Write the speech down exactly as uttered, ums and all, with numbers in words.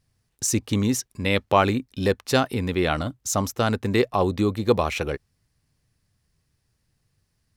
സിക്കിമീസ്, നേപ്പാളി, ലെപ്ച എന്നിവയാണ് സംസ്ഥാനത്തിന്റെ ഔദ്യോഗിക ഭാഷകൾ.